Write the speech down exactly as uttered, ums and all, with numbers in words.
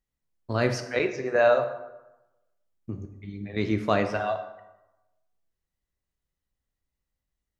Life's crazy though. Maybe, maybe he flies out.